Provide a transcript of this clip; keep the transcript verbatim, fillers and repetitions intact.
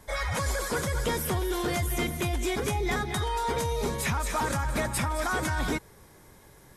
छापा के छौड़ा नहीं